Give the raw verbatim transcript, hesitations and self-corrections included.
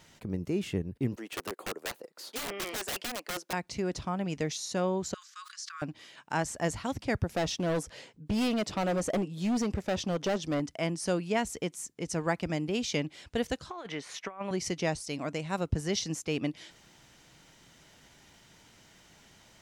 recommendation in breach of their code of ethics. Yeah, because again, it goes back to autonomy. They're so, so focused on us as healthcare professionals being autonomous and using professional judgment. And so, yes, it's it's a recommendation, but if the college is strongly suggesting or they have a position statement